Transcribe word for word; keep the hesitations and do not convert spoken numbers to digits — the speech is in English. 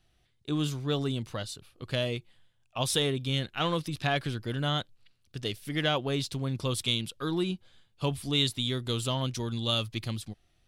It was really impressive, okay? I'll say it again. I don't know if these Packers are good or not, but they figured out ways to win close games early. Hopefully, as the year goes on, Jordan Love becomes more